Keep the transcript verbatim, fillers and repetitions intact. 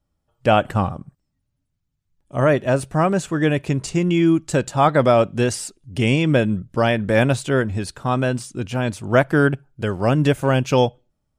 dot com. All right, as promised, we're going to continue to talk about this game and Brian Bannister and his comments, the Giants' record, their run differential.